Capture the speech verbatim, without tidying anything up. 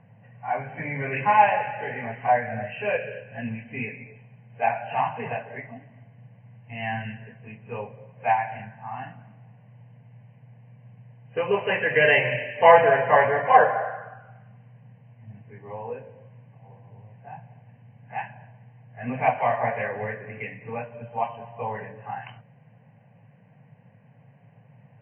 I was sitting really high, pretty much higher than I should, and we see it that choppy, that frequent. And if we go back in time, so it looks like they're getting farther and farther apart. And if we roll it, roll it back, back, and look how far apart they were at the beginning. So let's just watch this forward in time.